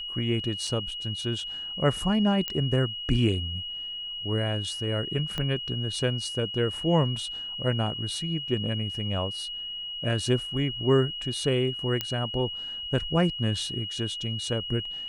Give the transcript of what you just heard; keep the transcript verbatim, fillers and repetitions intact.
created substances are finite in their being, whereas they are infinite in the sense that their forms are not received in anything else, as if we were to say, for example, that whiteness, existing separate,